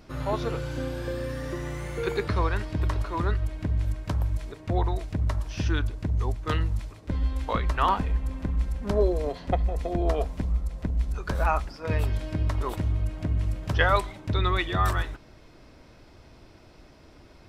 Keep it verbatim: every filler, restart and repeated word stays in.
Pause it. Put the code in, put the code in. The portal should open by now. Whoa, look at that thing. Yo, Gerald, don't know where you are right